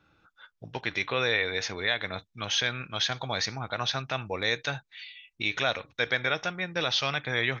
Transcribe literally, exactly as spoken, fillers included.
un poquitico de, de seguridad, que no, no sean, no sean, como decimos acá, no sean tan boletas. Y claro, dependerá también de la zona que ellos